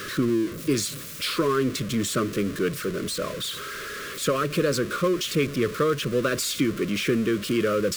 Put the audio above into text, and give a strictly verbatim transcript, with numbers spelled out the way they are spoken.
who is trying to do something good for themselves. So I could, as a coach, take the approach of, well, that's stupid. You shouldn't do keto. That's